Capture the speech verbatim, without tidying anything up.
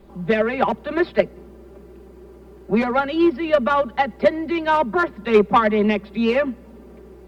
Very optimistic. We are uneasy about attending our birthday party next year.